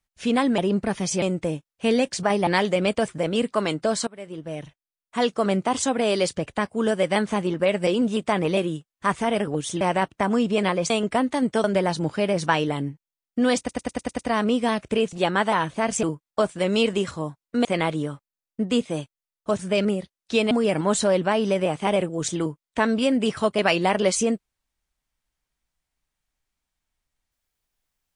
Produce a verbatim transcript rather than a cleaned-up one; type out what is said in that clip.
Finalment profesionalmente, el ex bailarín de Method Man comentó sobre Dilbert. Al comentar sobre el espectáculo de danza Dilbert de Ingi Tanneleri, Azar Ergus le adapta muy bien al estilo encanto donde las mujeres bailan. Nuestra amiga actriz llamada Azar Seu, Özdemir dijo, escenario. Dice, Özdemir, quien es muy hermoso el baile de Azar Ergüçlü, también dijo que bailar le siente